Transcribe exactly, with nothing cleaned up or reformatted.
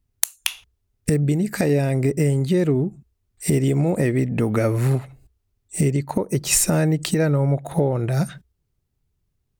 Ebbinika yange enjeru erimu ebiddugavu. Eriko ekisaanikira n'omukonda